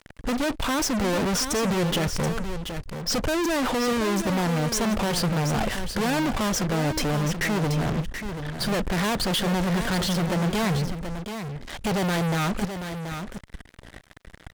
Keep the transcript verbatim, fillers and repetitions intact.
But yet possibly it will still be objective. Suppose I wholly lose the memory of some parts of my life, beyond the possibility of retrieving them, so that perhaps I shall never be conscious of them again. Yet am I not?